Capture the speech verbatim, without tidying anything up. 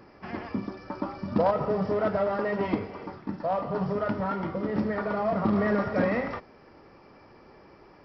बहुत खूबसूरत हवाले जी, बहुत खूबसूरत काम। तुम इसमें अगर और हम मेहनत करें